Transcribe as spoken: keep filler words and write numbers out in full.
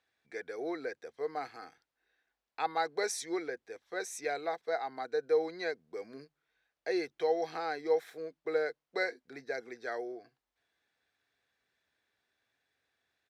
geɖewo le teƒe ma hã. Amagbe siwo le teƒe sia la ƒe amadedewo nye gbemu eye tɔwo hã yɔ fũu kple kpe glidzaglidzawo.